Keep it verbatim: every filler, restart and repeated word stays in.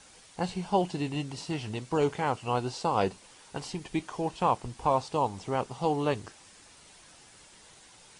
As he halted in indecision, it broke out on either side, and seemed to be caught up and passed on throughout the whole length.